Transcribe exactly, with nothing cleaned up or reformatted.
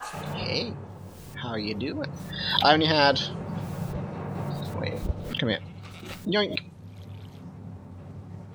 Hey, how you doing? I only had... Wait, come here. Yoink!